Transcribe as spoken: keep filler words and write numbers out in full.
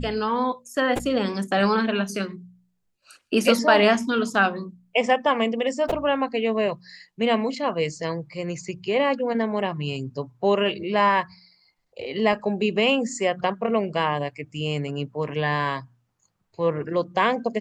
que no se deciden a estar en una relación y sus Eso, parejas no lo saben. exactamente, mira, ese es otro problema que yo veo. Mira, muchas veces, aunque ni siquiera hay un enamoramiento, por la, eh, la convivencia tan prolongada que tienen y por la, por lo tanto que